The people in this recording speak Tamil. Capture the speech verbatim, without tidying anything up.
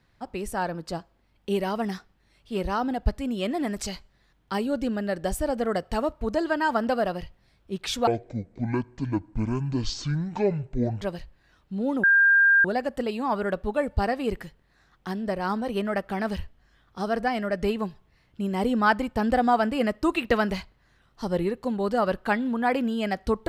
பேச ஆரம்பிச்சா. ஏ ராவணா, ஏ ராமனை பத்தி நீ என்ன நினைச்ச? அயோத்தி மன்னர் தசரதரோட தவ புதல்வனா வந்தவர் அவர். இக்ஷ்வாகு குலத்துல பிறந்த சிங்கம் போன்றவர். மூணு உலகத்திலையும் அவரோட புகழ் பரவி இருக்கு. அந்த ராமர் என்னோட கணவர். அவர்தான் என்னோட தெய்வம். நீ நரி மாதிரி தந்திரமா வந்து என்னை தூக்கிக்கிட்டு வந்த. அவர் இருக்கும்போது அவர் கண் முன்னாடி நீ என்னை தொட்டு